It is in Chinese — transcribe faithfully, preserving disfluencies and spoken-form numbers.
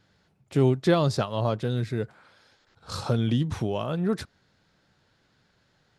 就这样想的话，真的是很离谱啊！你说